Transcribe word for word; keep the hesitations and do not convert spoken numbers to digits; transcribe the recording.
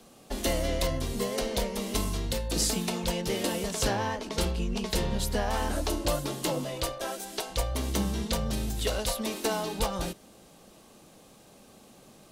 Se umeendea ya sari begini fenusta just me the one.